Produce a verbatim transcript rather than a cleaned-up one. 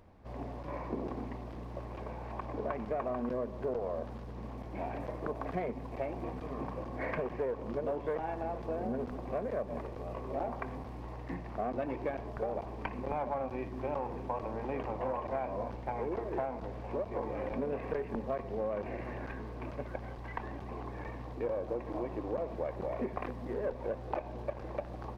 that I got on your door. The paint. Paint? I said, no sign out there? Plenty of them. What? Huh? Then you can't go. We'll have one of these bills for the relief of all guys coming from Congress. Administration whitewash. Yeah, don't you wish it was whitewash? Yes.